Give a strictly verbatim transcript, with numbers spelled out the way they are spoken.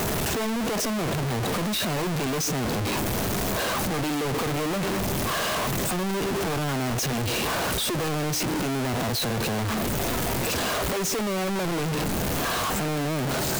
तो मी त्याचा मोठा भाऊ कधी शाळेत गेलेच नव्हते. वडील लवकर गेले आणि पोरं अनाथ झाली. सुदैवाने सिद्धीने व्यापार सुरू केला. पैसे मिळायला लागले आणि मग